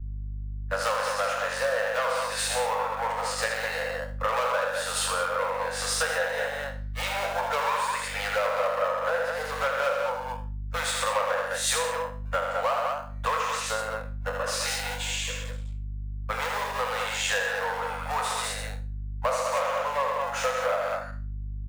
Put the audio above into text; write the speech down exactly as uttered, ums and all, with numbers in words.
Казалось, наш хозяин дал себе слово как можно скорее промотать все свое огромное состояние, и ему удалось таки недавно оправдать эту догадку, то есть промотать все дотла, дочисто, до последней щепки. Поминутно наезжали новые гости. Москва же была в двух шагах.